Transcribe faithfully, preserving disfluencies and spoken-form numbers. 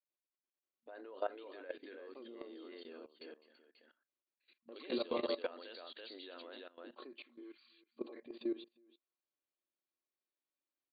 Panoramique de la ville. Ok, ok, ok, ok. Après, là, c'est hyper intéressant ce que tu me dis là, ouais. Après, tu faudrait que tu essaies aussi.